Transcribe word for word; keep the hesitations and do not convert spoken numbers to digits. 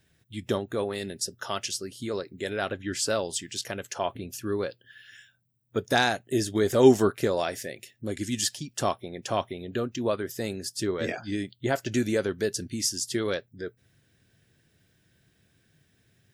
You don't go in and subconsciously heal it and get it out of your cells. You're just kind of talking through it. But that is with overkill, I think. Like if you just keep talking and talking and don't do other things to it, yeah. you you have to do the other bits and pieces to it. The